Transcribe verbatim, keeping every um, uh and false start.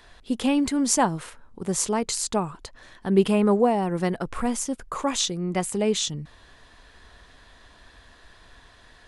He came to himself with a slight start and became aware of an oppressive, crushing desolation.